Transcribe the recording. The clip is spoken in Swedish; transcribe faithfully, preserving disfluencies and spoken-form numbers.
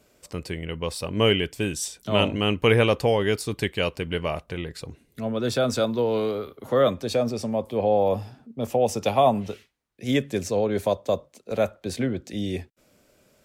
en tyngre bössa, möjligtvis. Ja. Men, men på det hela taget så tycker jag att det blir värt det liksom. Ja, men det känns ju ändå skönt. Det känns ju som att du har, med facit i hand, hittills så har du ju fattat rätt beslut i